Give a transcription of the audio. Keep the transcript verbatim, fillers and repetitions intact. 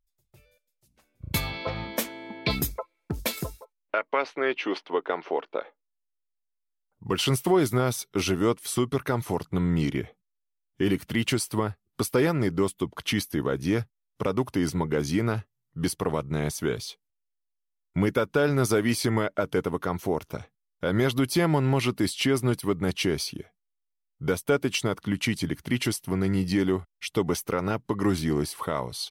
Опасное чувство комфорта. Большинство из нас живет в суперкомфортном мире. Электричество, постоянный доступ к чистой воде, продукты из магазина, беспроводная связь. Мы тотально зависимы от этого комфорта, а между тем он может исчезнуть в одночасье. Достаточно отключить электричество на неделю, чтобы страна погрузилась в хаос.